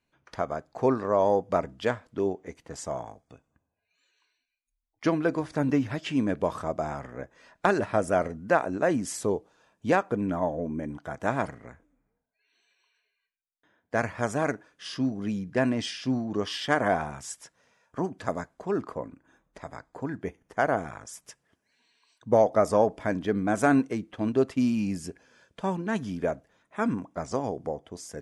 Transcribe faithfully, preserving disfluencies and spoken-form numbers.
توکل را بر جهد و اکتساب. جمله گفتند ای حکیم با خبر، الحذر دع لیس یغنی من قدر. در حذر شوریدن شور و شر است، رو توکل کن توکل بهتر است. با قضا پنجه مزن ای تند و تیز، تا نگیرد هم قضا با تو ستیز.